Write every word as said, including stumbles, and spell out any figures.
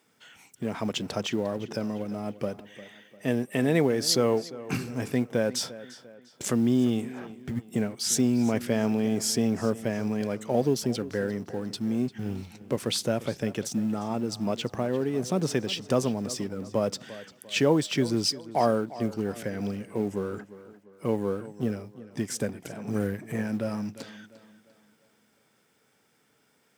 you know, how much in touch you are with them or whatnot. But, and, and anyway, so I think that for me, you know, seeing my family, seeing her family, like all those things are very important to me. Mm. But for Steph, I think it's not as much a priority. It's not to say that she doesn't want to see them, but she always chooses our nuclear family over, over, you know, the extended family. Right. And, um,